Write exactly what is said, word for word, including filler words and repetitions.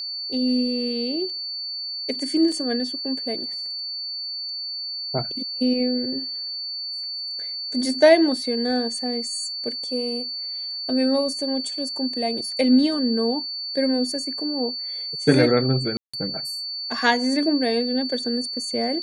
Y este fin de semana es su cumpleaños. Ah, Y mm, pues yo estaba emocionada, ¿sabes? Porque a mí me gustan mucho los cumpleaños. El mío no, pero me gusta así como, si es el, celebrar los de los demás. ajá, si es el cumpleaños de una persona especial,